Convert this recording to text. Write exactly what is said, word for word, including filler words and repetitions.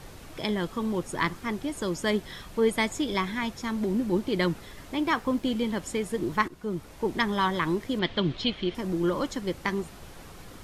L không một dự án Phan Thiết Dầu Giây với giá trị là hai trăm bốn mươi tư tỷ đồng. Lãnh đạo công ty liên hợp xây dựng Vạn Cường cũng đang lo lắng khi mà tổng chi phí phải bù lỗ cho việc tăng